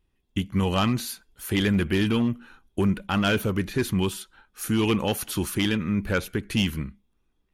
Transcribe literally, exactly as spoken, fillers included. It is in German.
Ignoranz, fehlende Bildung und Analphabetismus führen oft zu fehlenden Perspektiven.